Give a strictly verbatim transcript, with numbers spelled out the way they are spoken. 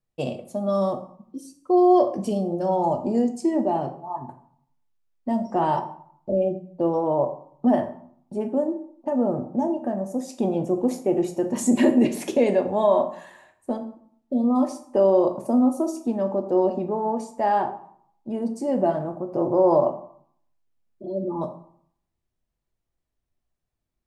えーその、メキシコ人の YouTuber が、なんか、えーっと、まあ、自分、多分何かの組織に属してる人たちなんですけれども、そ、その人、その組織のことを誹謗した YouTuber のことを、あの、